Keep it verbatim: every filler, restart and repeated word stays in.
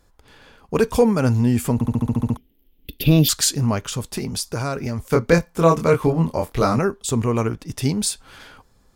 Och det kommer en ny funktion Tasks in Microsoft Teams. Det här är en förbättrad version av Planner som rullar ut i Teams.